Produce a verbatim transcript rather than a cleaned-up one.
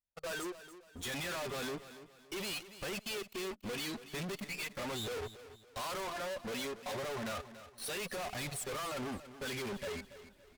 జన్యరాగాలు ఇవి పైకి ఎక్కే మరియు కిందికి దిగే క్రమంలో ఆరోహణ మరియు అవరోహణ సరిగ్గా ఐదు స్వరాలను కలిగి ఉంటాయి.